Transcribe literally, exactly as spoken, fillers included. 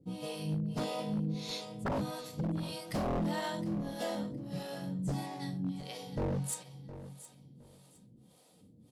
Baby, don't think about the world tonight.